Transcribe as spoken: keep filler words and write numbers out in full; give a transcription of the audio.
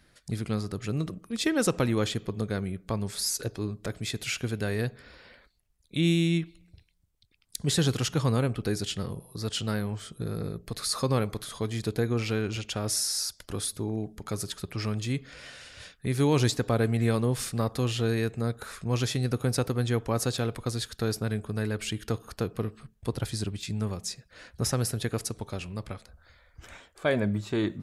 nie wygląda za dobrze. No, ziemia zapaliła się pod nogami panów z Apple, tak mi się troszkę wydaje. I myślę, że troszkę honorem tutaj zaczynają, zaczynają pod, z honorem podchodzić do tego, że, że czas po prostu pokazać, kto tu rządzi i wyłożyć te parę milionów na to, że jednak może się nie do końca to będzie opłacać, ale pokazać, kto jest na rynku najlepszy i kto, kto potrafi zrobić innowacje. No sam jestem ciekaw, co pokażą, naprawdę. Fajne bicie.